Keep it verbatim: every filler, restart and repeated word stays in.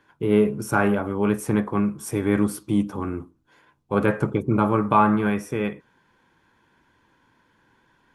E sai, avevo lezione con Severus Piton. Ho detto che andavo al bagno e se